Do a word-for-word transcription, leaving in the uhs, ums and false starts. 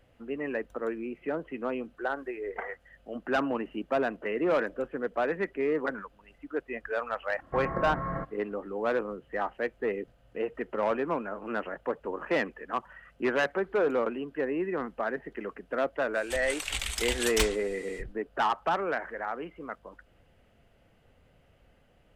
Viene la prohibición si no hay un plan de un plan municipal anterior. Entonces me parece que bueno, los municipios tienen que dar una respuesta en los lugares donde se afecte este problema, una, una respuesta urgente, ¿no? Y respecto de lo limpia de vidrio, me parece que lo que trata la ley es de, de tapar las gravísimas